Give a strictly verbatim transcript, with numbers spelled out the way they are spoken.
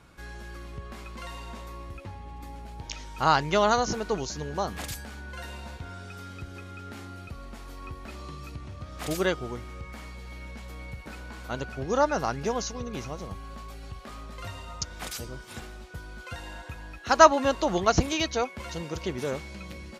아, 안경을 하나 쓰면 또 못 쓰는구만. 고글해, 고글. 아, 근데 고글 하면 안경을 쓰고 있는 게 이상하잖아. 자, 이거 하다 보면 또 뭔가 생기겠죠? 전 그렇게 믿어요.